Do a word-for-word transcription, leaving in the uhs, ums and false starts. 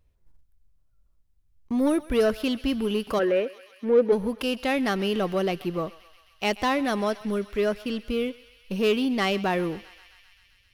মোৰ প্ৰিয় শিল্পী বুলি ক'লে মোৰ বহুকেইটাৰ নামেই ল'ব লাগিব, এটাৰ নামত মোৰ প্ৰিয় শিল্পীৰ হেৰি নাই বাৰু